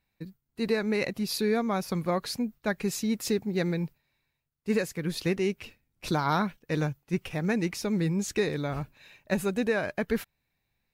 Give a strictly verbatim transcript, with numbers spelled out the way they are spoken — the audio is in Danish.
det der med, at de søger mig som voksen, der kan sige til dem, jamen, det der skal du slet ikke klare, eller det kan man ikke som menneske, eller altså det der at bef-